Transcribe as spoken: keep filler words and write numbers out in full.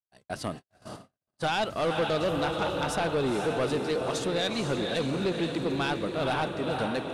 आएका छन्। चार अर्ब डलर नाफा आशा गरिएको बजेटले अस्ट्रेलियालीहरूलाई मूल्य वृद्धिको मारबाट राहत दिन झन्डै